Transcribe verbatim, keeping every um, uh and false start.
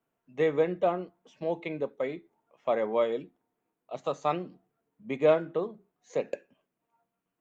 They went on smoking the pipe for a while as the sun began to set.